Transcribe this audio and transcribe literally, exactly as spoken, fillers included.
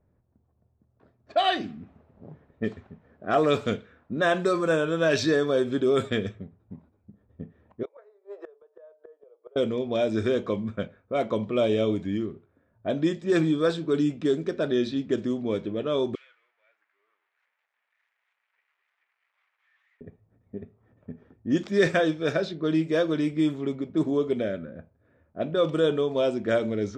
Hey! Hello, Nando, I share my video. No more as a comply with you. And it is basically can get an issue too much, but no. It is basically give to work. And no bread no more as a gang.